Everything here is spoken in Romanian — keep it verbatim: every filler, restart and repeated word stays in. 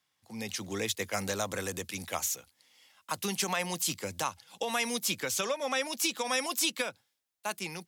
cum ne ciugulește candelabrele de prin casă. Atunci o maimuțică, da, o maimuțică, să luăm o maimuțică, o maimuțică! Tati, nu